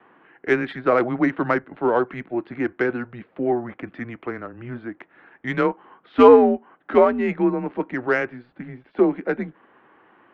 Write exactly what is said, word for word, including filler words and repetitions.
And then she's all like, we wait for my for our people to get better before we continue playing our music, you know? So Kanye goes on the fucking rant. He's, he's so I think